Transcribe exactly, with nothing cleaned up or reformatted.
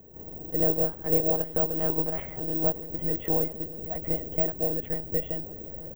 vanilla. I didn't want to sell the Noble, but I had been left with no choice. I can't, can't afford the transmission.